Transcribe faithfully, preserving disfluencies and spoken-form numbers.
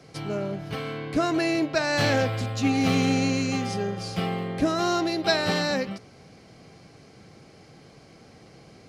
Love coming back to Jesus, coming back.